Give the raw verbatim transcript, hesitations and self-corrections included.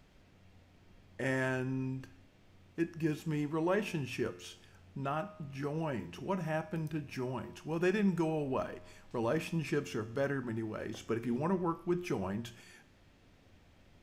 And it gives me relationships, not joins. What happened to joins? Well, they didn't go away. Relationships are better in many ways, but if you want to work with joins,